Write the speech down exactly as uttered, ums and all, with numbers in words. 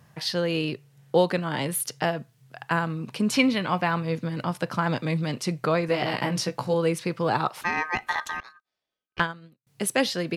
actually organised a um, contingent of our movement, of the climate movement, to go there and to call these people out. Um, especially